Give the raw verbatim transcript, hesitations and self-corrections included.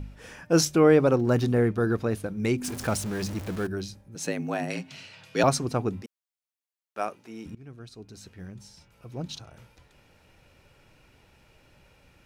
A story about a legendary burger place that makes its customers eat the burgers the same way. We also will talk with B about the universal disappearance of lunchtime.